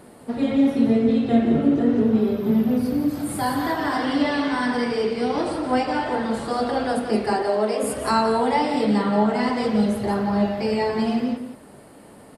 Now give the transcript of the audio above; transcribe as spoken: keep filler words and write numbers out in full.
Que Dios y bendita el fruto de tu vientre, Jesús. Santa María, Madre de Dios, ruega por nosotros los pecadores, ahora y en la hora de nuestra muerte. Amén.